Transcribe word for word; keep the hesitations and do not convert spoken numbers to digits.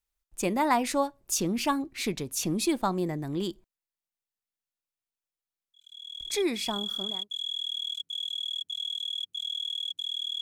简单来说，情商是指情绪方面的能力。智商衡量